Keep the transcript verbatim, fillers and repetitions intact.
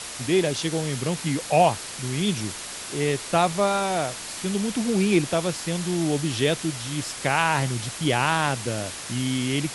dele, aí chega o Homem Branco e ó, do índio, estava é, sendo muito ruim, ele estava sendo objeto de escárnio, de piada, e ele